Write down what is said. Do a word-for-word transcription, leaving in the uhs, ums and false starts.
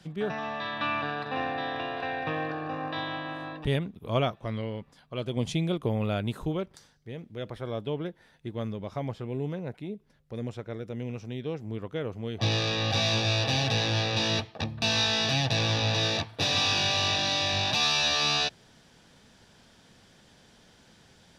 Limpio. Bien, ahora cuando ahora tengo un single con la Nick Hubert. Bien, voy a pasarla a doble y cuando bajamos el volumen aquí podemos sacarle también unos sonidos muy rockeros, muy...